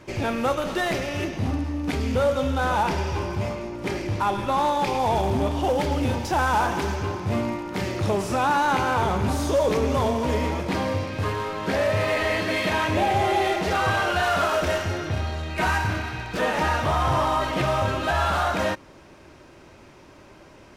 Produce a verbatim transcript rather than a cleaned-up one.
Another day, another night, I long to hold you tight, 'cause I'm so lonely. Baby, I need your loving, got to have all your loving.